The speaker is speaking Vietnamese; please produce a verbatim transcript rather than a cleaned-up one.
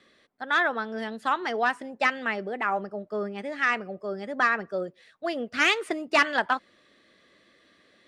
Tao nói rồi mà, người hàng xóm mày qua xin chanh mày, bữa đầu mày còn cười, ngày thứ hai mày còn cười, ngày thứ ba mày cười, nguyên tháng xin chanh là tao